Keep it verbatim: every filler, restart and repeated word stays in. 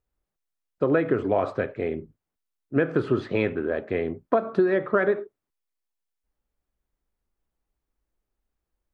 The Lakers lost that game. Memphis was handed that game. But to their credit,